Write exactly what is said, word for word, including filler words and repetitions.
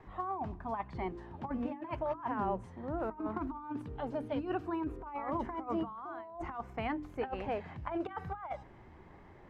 home collection. Organic cottons from Provence. I was going to say beautifully inspired, oh, trendy. Provence. Cool. How fancy. Okay, and guess what?